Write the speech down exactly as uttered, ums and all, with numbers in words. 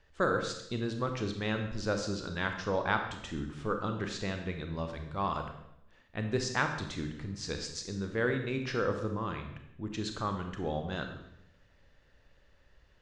First, inasmuch as man possesses a natural aptitude for understanding and loving God, and this aptitude consists in the very nature of the mind, which is common to all men.